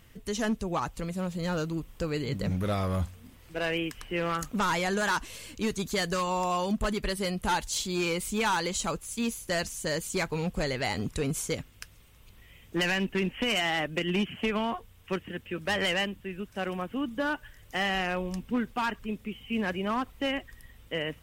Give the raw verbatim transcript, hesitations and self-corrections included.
settecentoquattro, mi sono segnata tutto, vedete. Brava. Bravissima. Vai, allora io ti chiedo un po' di presentarci sia le Shout Sisters sia comunque l'evento in sé. L'evento in sé è bellissimo, forse il più bello evento di tutta Roma Sud, è un pool party in piscina di notte, eh,